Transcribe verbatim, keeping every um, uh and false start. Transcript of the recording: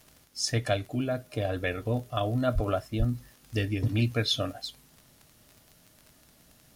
Se calcula que albergó a una población de diez mil personas.